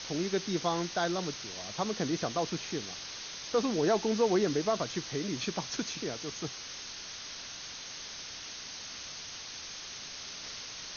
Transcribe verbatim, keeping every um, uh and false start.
同一个地方待那么久啊，他们肯定想到处去嘛。但是我要工作，我也没办法去陪你去到处去啊，就是。